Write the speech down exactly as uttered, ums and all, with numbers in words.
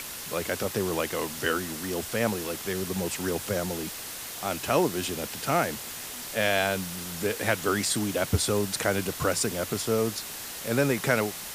Like, I thought they were like a very real family. Like, they were the most real family on television at the time. And they had very sweet episodes, kind of depressing episodes. And then they kind of